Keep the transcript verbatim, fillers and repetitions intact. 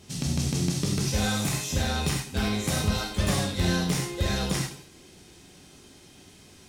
Shout, shout,